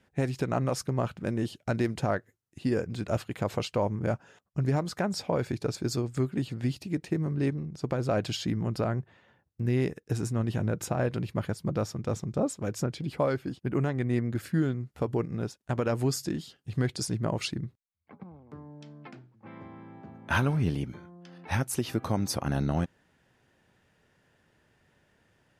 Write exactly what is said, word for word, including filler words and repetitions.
hätte ich denn anders gemacht, wenn ich an dem Tag hier in Südafrika verstorben wäre? Und wir haben es ganz häufig, dass wir so wirklich wichtige Themen im Leben so beiseite schieben und sagen, nee, es ist noch nicht an der Zeit und ich mache jetzt mal das und das und das, weil es natürlich häufig mit unangenehmen Gefühlen verbunden ist. Aber da wusste ich, ich möchte es nicht mehr aufschieben. Hallo ihr Lieben, herzlich willkommen zu einer neuen